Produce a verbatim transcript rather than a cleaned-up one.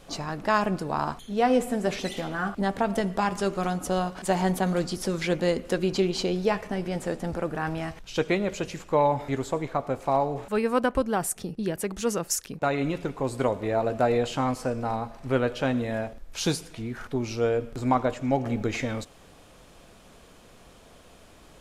gardła. Ja jestem zaszczepiona i naprawdę bardzo gorąco zachęcam rodziców, żeby dowiedzieli się jak najwięcej o tym programie. Szczepienie przeciwko wirusowi H P V. Wojewoda podlaski Jacek Brzozowski. Daje nie tylko zdrowie, ale daje szansę na wyleczenie wszystkich, którzy zmagać mogliby się